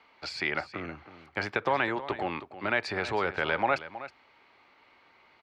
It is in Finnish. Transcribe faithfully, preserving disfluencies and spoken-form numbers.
siinä. siinä. Ja sitten toinen juttu, kun menet siihen suojatelleen, monesti